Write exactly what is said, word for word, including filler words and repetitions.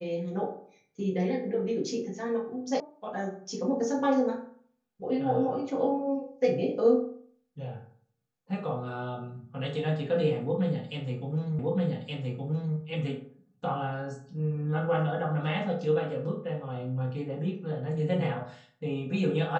Hà Nội. Thì đấy là cái đường đi của chị, thật ra nó cũng dễ, gọi là chỉ có một cái sân bay thôi mà, mỗi mỗi À, mỗi chỗ tỉnh ấy. Ừ. dạ. Thế còn ờ, hồi nãy chị nói chị có đi Hàn Quốc nữa nha. Em thì cũng Hàn Quốc nữa nha. Em thì cũng em thì toàn là ừm, loanh quanh ở Đông Nam Á thôi, chưa bao giờ bước ra ngoài ngoài kia để biết là nó như thế nào. Thì ví dụ như ở